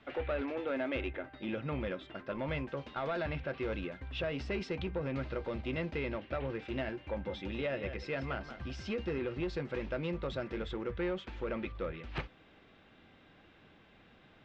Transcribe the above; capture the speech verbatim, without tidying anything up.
La Copa del Mundo en América, y los números, hasta el momento, avalan esta teoría. Ya hay seis equipos de nuestro continente en octavos de final, con posibilidades de que sean más, y siete de los diez enfrentamientos ante los europeos fueron victorias.